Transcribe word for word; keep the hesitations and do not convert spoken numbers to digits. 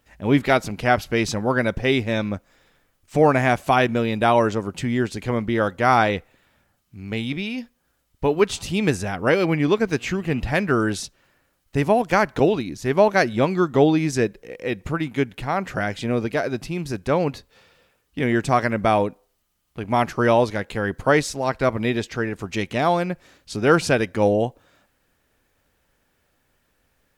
and we've got some cap space, and we're going to pay him four and a half, five million dollars over two years to come and be our guy, maybe. But which team is that, right? Like when you look at the true contenders, they've all got goalies. They've all got younger goalies at at pretty good contracts. You know, the guy, the teams that don't, you know, you're talking about like Montreal's got Carey Price locked up, and they just traded for Jake Allen, so they're set at goal.